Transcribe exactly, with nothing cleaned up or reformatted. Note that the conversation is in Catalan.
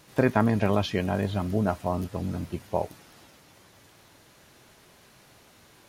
Estretament relacionades amb una font o un antic pou.